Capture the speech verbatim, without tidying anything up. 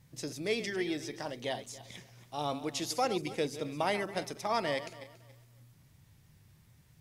It's as majory as it kind of gets, um, which is funny because the minor pentatonic